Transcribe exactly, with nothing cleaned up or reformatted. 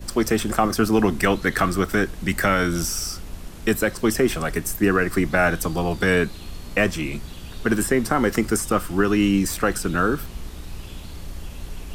exploitation comics, there's a little guilt that comes with it because it's exploitation. Like, it's theoretically bad. It's a little bit edgy. But at the same time, I think this stuff really strikes a nerve.